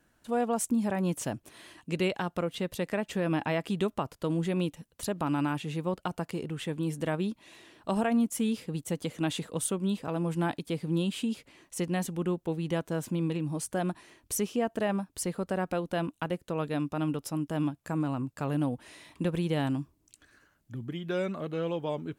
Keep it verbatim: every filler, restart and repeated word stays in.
Svoje vlastní hranice. Kdy a proč je překračujeme a jaký dopad to může mít třeba na náš život a taky i duševní zdraví. O hranicích, více těch našich osobních, ale možná i těch vnějších, si dnes budu povídat s mým milým hostem, psychiatrem, psychoterapeutem, adiktologem, panem docentem Kamilem Kalinou. Dobrý den. Dobrý den, Adélo, vám i